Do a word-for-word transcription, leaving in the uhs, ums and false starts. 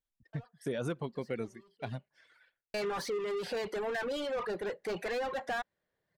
Sí, hace poco, Entonces pero le sí. dije, Ajá. bueno, sí, le dije, tengo un amigo que, cre- que creo que está